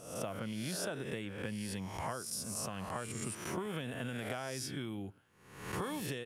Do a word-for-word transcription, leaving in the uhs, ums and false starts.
stuff. I mean, you said that they've been using parts and selling parts, which was proven, and then the guys who proved it